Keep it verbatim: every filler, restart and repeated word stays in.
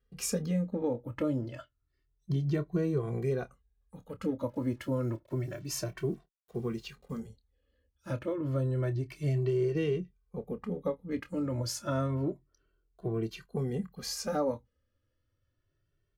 Ekisa gy'enkuba okutonnya gijja kweyongera okutuuka ku bitundu kkumi na bisatu ku buli kikumi, ate oluvannyuma gikendeere okutuuka ku bitundu musanvu ku buli kikumi ku ssaawa